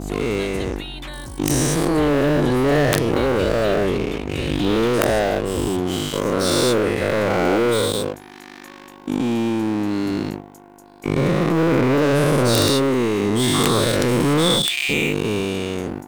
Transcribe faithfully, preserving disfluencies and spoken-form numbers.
In